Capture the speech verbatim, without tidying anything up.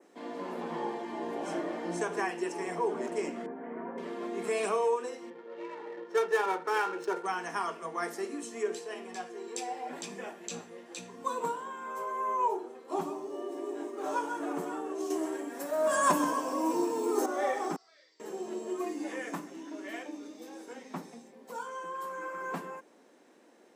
Sometimes you just can't hold it, can you? You can't hold it. Sometimes I find myself around the house, my wife say, you see her singing? I say, yeah. Whoa, whoa, whoa.